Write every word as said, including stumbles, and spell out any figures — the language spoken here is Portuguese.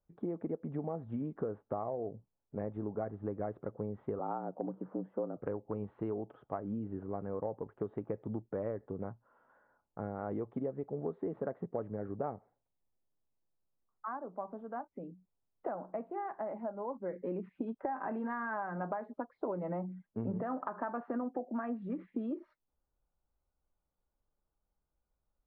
que eu queria pedir umas dicas, tal, né, de lugares legais para conhecer lá, como que funciona para eu conhecer outros países lá na Europa, porque eu sei que é tudo perto, né? Ah, e eu queria ver com você, será que você pode me ajudar? Claro, posso ajudar sim. Então, é que a, a Hanover, ele fica ali na, na Baixa Saxônia, né? Uhum. Então, acaba sendo um pouco mais difícil